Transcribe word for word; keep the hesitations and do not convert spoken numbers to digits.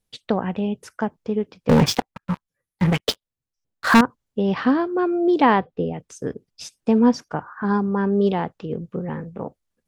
きっとあれ使ってるって言ってました。なんだっけ。は、えーハーマンミラーってやつ知ってますか？ハーマンミラーっていうブランド。